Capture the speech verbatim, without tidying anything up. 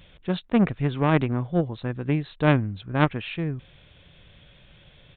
Just think of his riding a horse over these stones without a shoe."